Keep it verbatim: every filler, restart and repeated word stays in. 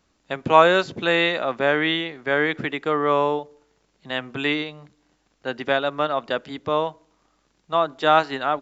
Employers play a very, very critical role in enabling the development of their people, not just in upgrading